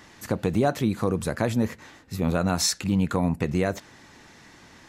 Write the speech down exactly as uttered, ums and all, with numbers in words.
pediatrii i chorób zakaźnych związana z kliniką pediatrii